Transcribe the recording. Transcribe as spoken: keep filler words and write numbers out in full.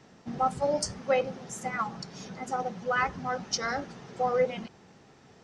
Muffled, grating sound, as how the black mark jerked forward and